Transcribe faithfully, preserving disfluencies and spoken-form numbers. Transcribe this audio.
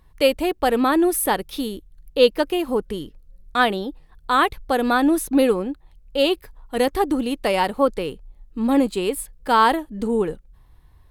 तेथे परमाणुससारखी एकके होती आणि आठ परमाणुस मिळून एक रथधुली तयार होते म्हणजेच कार धूळ.